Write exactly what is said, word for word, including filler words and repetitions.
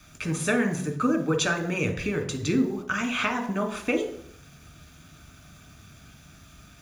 concerns the good which I may appear to do, I have no faith.